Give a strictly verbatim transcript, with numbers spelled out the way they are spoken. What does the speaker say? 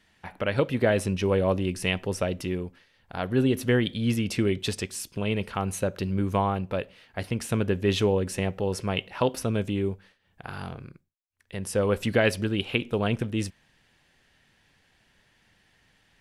But I hope you guys enjoy all the examples I do. Uh, really, it's very easy to just explain a concept and move on, but I think some of the visual examples might help some of you. Um, and so if you guys really hate the length of these